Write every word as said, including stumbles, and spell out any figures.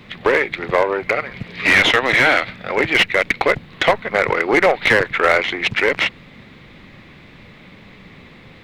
bridge. We've already done it. Yes, sir, we have. And we just got to quit talking that way. We don't characterize these trips.